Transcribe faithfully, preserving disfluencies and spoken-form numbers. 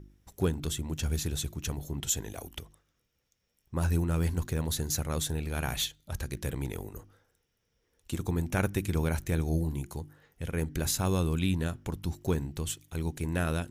cuentos y muchas veces los escuchamos juntos en el auto. Más de una vez nos quedamos encerrados en el garage hasta que termine uno. Quiero comentarte que lograste algo único. He reemplazado a Dolina por tus cuentos, algo que nada